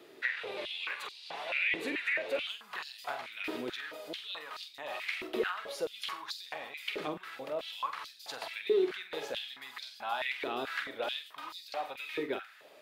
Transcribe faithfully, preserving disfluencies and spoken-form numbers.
मुझे पूरा यकीन है कि आप सभी सोचते हैं कि अमर होना बहुत दिलचस्प है, लेकिन इस एनिमे का नायक आपकी राय पूरी तरह बदल देगा।